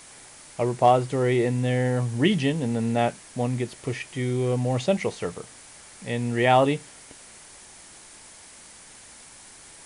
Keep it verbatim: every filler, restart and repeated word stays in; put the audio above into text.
a repository in their region, and then that one gets pushed to a more central server. In reality,